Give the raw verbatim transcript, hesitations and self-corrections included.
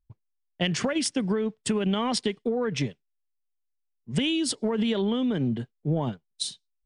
and traced the group to a Gnostic origin. These were the illumined ones.